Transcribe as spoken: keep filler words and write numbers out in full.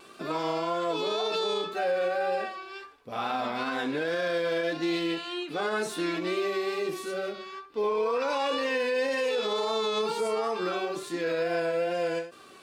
rencontre, par un divin s'unissent pour aller ensemble au ciel.